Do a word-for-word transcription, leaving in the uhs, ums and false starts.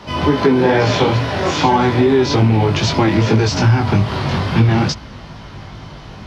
We've been there for five years or more just waiting for this to happen, and now it's